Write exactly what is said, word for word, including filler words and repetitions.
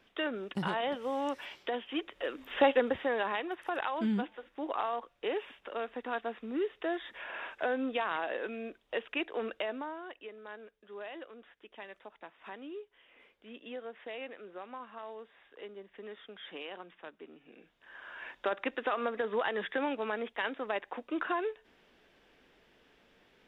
Stimmt, also das sieht vielleicht ein bisschen geheimnisvoll aus, mhm. was das Buch auch ist, oder vielleicht auch etwas mystisch. Ähm, ja, ähm, es geht um Emma, ihren Mann Joel und die kleine Tochter Fanny, die ihre Ferien im Sommerhaus in den finnischen Schären verbinden. Dort gibt es auch immer wieder so eine Stimmung, wo man nicht ganz so weit gucken kann.